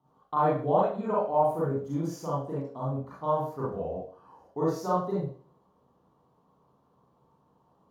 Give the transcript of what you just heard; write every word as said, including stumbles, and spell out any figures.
I want you to offer to do something uncomfortable or something